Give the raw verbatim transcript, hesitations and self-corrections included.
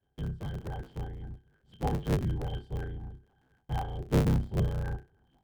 Inside Wrestling, Sponsor U Wrestling, uh, The Wrestler,